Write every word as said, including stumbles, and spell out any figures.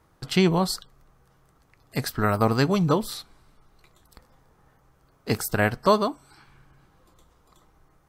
Archivos, explorador de Windows, extraer todo,